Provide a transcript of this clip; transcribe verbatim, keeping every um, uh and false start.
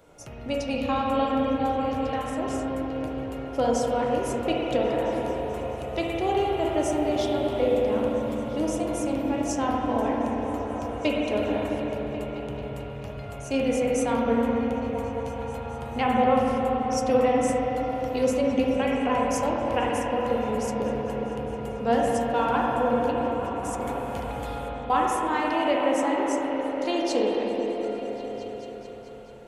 which we have learned in our classes. First one is pictograph. Pictorial representation of data using symbols are called pictograph. See this example. Number of students using different types of transport in your school. Bus, car, walking, et cetera. One smiley represents three children.